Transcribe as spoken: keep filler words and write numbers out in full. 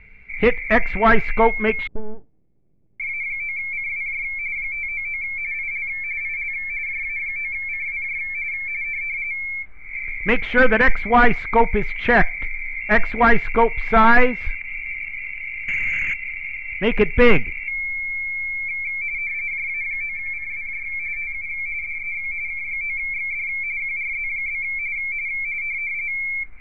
Hit X Y scope, make sure. Make sure that X Y scope is checked. X Y scope size. Make it big.